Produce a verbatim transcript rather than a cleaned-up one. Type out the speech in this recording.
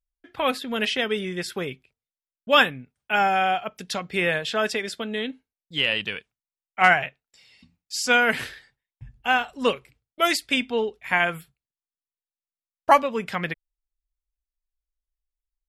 post we want to share with you this week. One, uh, up the top here. Shall I take this one, Noon? Yeah, you do it. All right. So, uh, look, most people have probably come into